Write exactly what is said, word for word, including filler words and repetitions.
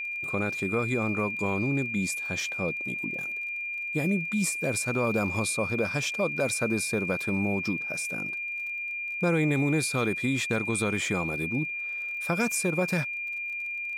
کند که گاهی آن را قانون بیست هشتاد میگویند. یعنی بیست درصد آدم‌ها صاحب هشتاد درصد ثروت موجود هستند. برای نمونه سال پیش در گزارشی آمده بود فقط ثروت